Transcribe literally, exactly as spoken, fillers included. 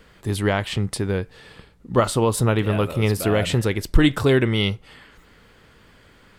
his reaction to the Russell Wilson not even yeah, looking in his bad. directions. Like, it's pretty clear to me